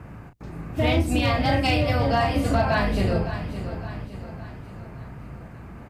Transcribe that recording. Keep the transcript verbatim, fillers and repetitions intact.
Friends మీ అందరికీ అయితే ఉగాది శుభాకాంక్షలు.